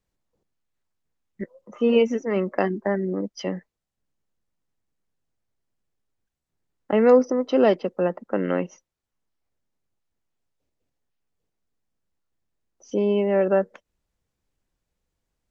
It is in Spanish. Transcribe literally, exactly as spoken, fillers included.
Sí, esos me encantan mucho. A mí me gusta mucho la de chocolate con nuez. Sí, de verdad.